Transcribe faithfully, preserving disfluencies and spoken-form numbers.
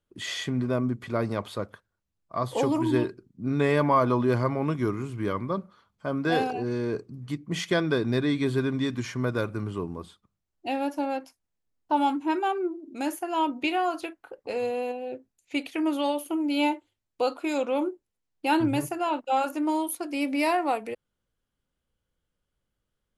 Şimdiden bir plan yapsak. Az Olur çok mu? bize neye mal oluyor, hem onu görürüz bir yandan. Hem de Evet, e, gitmişken de nereyi gezelim diye düşünme derdimiz olmaz. evet, evet. Tamam, hemen mesela birazcık e, fikrimiz olsun diye bakıyorum. Hı Yani hı. mesela Gazi Mausa diye bir yer var.